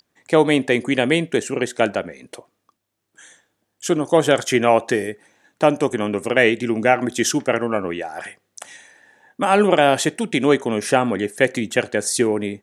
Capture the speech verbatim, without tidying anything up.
che aumenta inquinamento e surriscaldamento. Sono cose arcinote, tanto che non dovrei dilungarmici su per non annoiare. Ma allora, se tutti noi conosciamo gli effetti di certe azioni,